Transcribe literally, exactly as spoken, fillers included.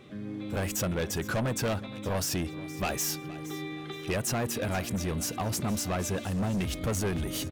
Rechtsanwälte Kommeter, Rossi, Weiß. Derzeit erreichen Sie uns ausnahmsweise einmal nicht persönlich.